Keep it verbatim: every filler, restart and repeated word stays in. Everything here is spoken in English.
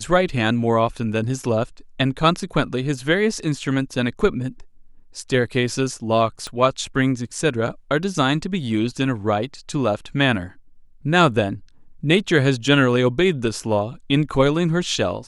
his right hand more often than his left, and consequently his various instruments and equipment, staircases, locks, watch springs, et cetera, are designed to be used in a right-to-left manner. Now then, nature has generally obeyed this law in coiling her shells